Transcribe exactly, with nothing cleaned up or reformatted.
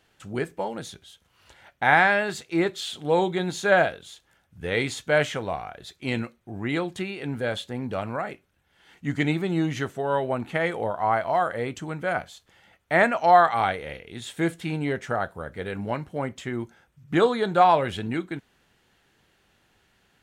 with bonuses. As its slogan says, they specialize in realty investing done right. You can even use your four oh one k or I R A to invest. N R I A's fifteen-year track record and one point two billion dollars in new construction